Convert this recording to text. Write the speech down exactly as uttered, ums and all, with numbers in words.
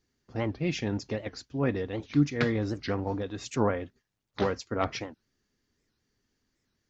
Plantations get exploited and huge areas of jungle get destroyed for its production.